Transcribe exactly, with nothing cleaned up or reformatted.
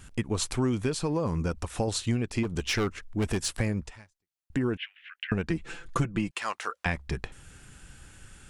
It was through this alone that the false unity of the church, with its fantastic spiritual fraternity, could be counteracted.